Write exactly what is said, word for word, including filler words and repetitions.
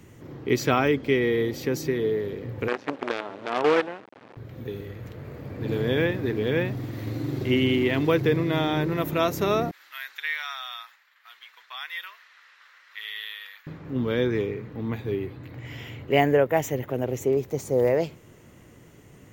Esa hay que se hace para siempre la, la abuela de, del bebé, del bebé, y envuelta en una, en una frazada, nos entrega a mi compañero eh, un bebé de un mes de vida. Leandro Cáceres, cuando recibiste ese bebé,